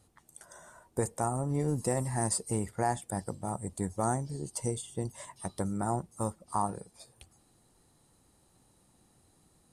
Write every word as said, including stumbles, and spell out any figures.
Bartholomew then has a flashback about a divine visitation at the Mount of Olives.